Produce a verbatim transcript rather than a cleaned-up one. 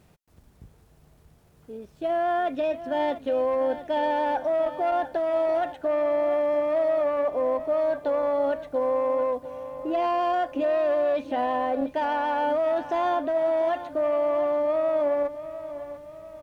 Все детство тетка у куточку, у куточку, як вишенька у садочку.